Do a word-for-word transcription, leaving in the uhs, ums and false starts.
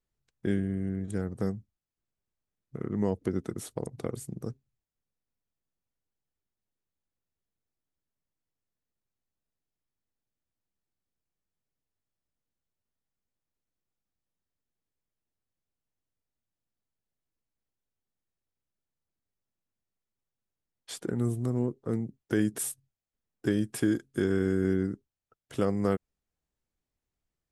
Ee, yerden böyle muhabbet ederiz falan tarzında. İşte en azından o ön date date'i e, planlar